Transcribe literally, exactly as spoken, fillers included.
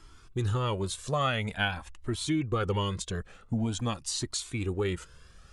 Minhar was flying aft, pursued by the monster, who was not six feet away.